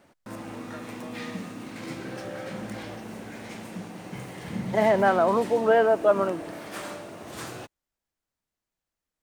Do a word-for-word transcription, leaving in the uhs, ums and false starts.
হ্যাঁ, হ্যাঁ, না, না, অনুপম রায়ের তো আমি অনেক